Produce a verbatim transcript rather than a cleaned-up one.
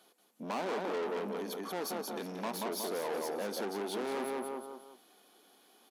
Myoglobin is present in muscle cells as a reserve